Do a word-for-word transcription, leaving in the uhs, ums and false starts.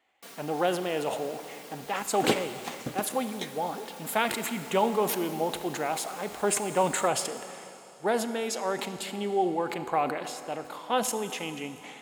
and the resume as a whole. And that's okay. That's what you want. In fact, if you don't go through multiple drafts, I personally don't trust it. Resumes are a continual work in progress that are constantly changing,